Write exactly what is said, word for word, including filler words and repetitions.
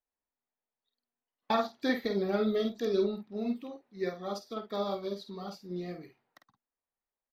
Parte generalmente de un punto y arrastra cada vez más nieve.